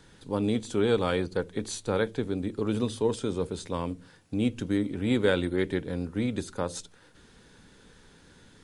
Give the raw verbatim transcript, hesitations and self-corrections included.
One needs to realize that its directive in the original sources of Islam need to be re-evaluated and rediscussed